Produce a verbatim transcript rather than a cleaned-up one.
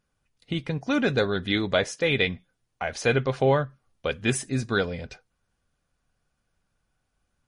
He concluded the review by stating, "I've said it before, but this is brilliant."